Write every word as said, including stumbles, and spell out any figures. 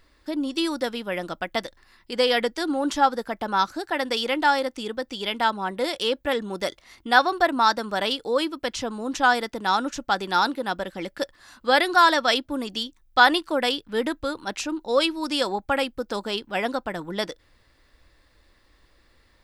நிதியுதவி வழங்கப்பட்டது. இதையடுத்து மூன்றாவது கட்டமாக கடந்த இரண்டாயிரத்து இருபத்தி இரண்டாம் ஆண்டு ஏப்ரல் முதல் நவம்பர் மாதம் வரை ஓய்வு பெற்ற மூன்றாயிரத்து நானூற்று பதினான்கு நபர்களுக்கு வருங்கால வைப்பு நிதி, பணிக்கொடை, விடுப்பு மற்றும் ஓய்வூதிய ஒப்படைப்பு தொகை வழங்கப்பட உள்ளது.